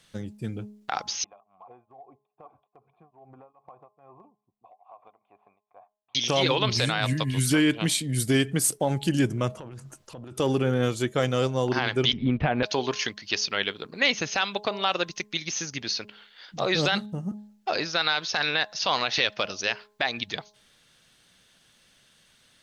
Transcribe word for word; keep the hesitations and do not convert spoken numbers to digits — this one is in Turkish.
gittiğinde. Abi s- Kitap, kitap için zombilerle fight atmaya hazır mısın? Hazırım kesinlikle. bilgi oğlum seni hayatta tutacak. yüzde yetmiş yüzde yetmiş spam kill yedim ben. Tablet, tableti alır, enerji kaynağını alır Yani giderim. bir internet olur çünkü kesin öyle bir durum. Neyse sen bu konularda bir tık bilgisiz gibisin. O yüzden o yüzden abi seninle sonra şey yaparız ya. Ben gidiyorum.